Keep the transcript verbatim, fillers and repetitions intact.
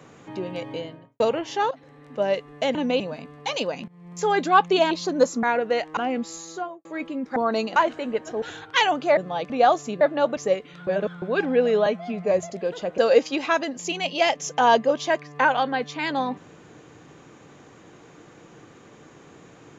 doing it in Photoshop, but anyway, anyway. So I dropped the animation this out of it, and I am so freaking proud. I think it's hilarious. I don't care, like anybody else either. If nobody say, but I would really like you guys to go check it. So if you haven't seen it yet, uh, go check it out on my channel.